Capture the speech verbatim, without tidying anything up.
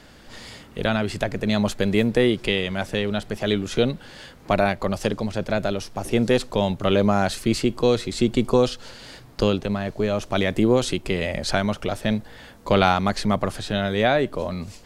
Era una visita que teníamos pendiente y que me hace una especial ilusión para conocer cómo se trata a los pacientes con problemas físicos y psíquicos, todo el tema de cuidados paliativos, y que sabemos que lo hacen con la máxima profesionalidad y con